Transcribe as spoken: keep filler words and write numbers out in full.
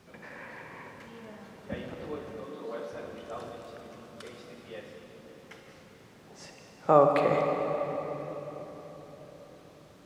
Yeah, you have to go to a website without H T T P S. Okay.